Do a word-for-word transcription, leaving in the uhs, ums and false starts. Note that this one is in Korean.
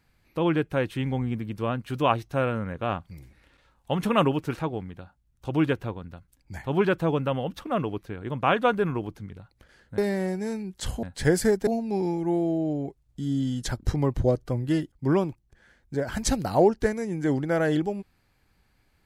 더블 제타의 주인공이기도 한 주도 아시타라는 애가 음. 엄청난 로봇을 타고 옵니다. 더블 제타 건담. 네. 더블 제타 건담은 엄청난 로봇이에요. 이건 말도 안 되는 로봇입니다. 그때는 첫 네. 제 세대 처음으로 이 작품을 보았던 게 물론 이제 한참 나올 때는 이제 우리나라 일본